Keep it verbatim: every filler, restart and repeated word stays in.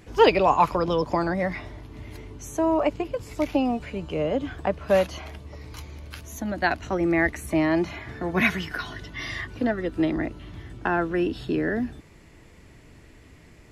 It's like a little awkward little corner here. So I think it's looking pretty good. I put some of that polymeric sand, or whatever you call it. I can never get the name right. Uh, right here.